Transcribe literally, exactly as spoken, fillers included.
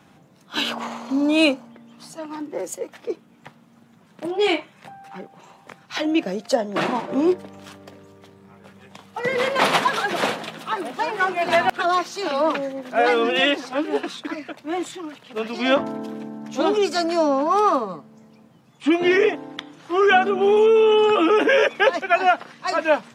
아이고. 언니. 불쌍한 내 새끼. 언니. 아이고. 할미가 있잖니. 응? 얼른 일로 나가서. 아이고. 생각해 내가 다 왔어. 아유 어머니. 왜 술을 이렇게. 너 누구야? 중일이잖요. 중일? 우리 아들. 가자. 가자.